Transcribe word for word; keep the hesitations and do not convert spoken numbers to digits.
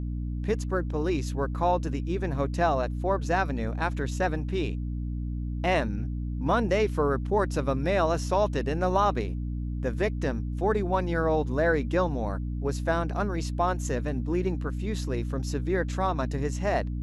Pittsburgh police were called to the Even Hotel at Forbes Avenue after seven p m Monday for reports of a male assaulted in the lobby. The victim, forty-one-year-old Larry Gilmore, was found unresponsive and bleeding profusely from severe trauma to his head,